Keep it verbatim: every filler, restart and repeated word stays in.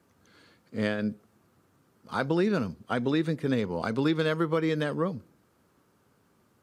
And I believe in him. I believe in Knebel. I believe in everybody in that room.